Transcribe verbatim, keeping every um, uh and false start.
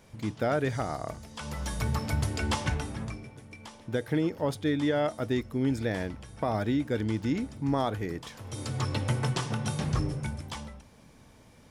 ਕੀਤਾ ਰਿਹਾ। ਦੱਖਣੀ ਆਸਟ੍ਰੇਲੀਆ ਅਤੇ ਕੁਈਨਜ਼ਲੈਂਡ ਭਾਰੀ ਗਰਮੀ ਦੀ ਮਾਰ ਹੇਠ।